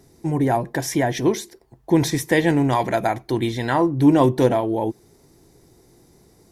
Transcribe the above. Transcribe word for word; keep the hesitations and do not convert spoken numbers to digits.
Muriel Cassià Just consisteix en una obra d'art original d'una autora o autor